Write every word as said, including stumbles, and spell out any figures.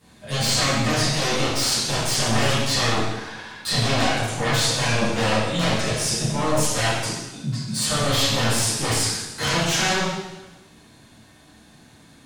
And so basically it's, it's a way to, to do that, of course, and uh, yeah, it's, it means that servishness is cultural,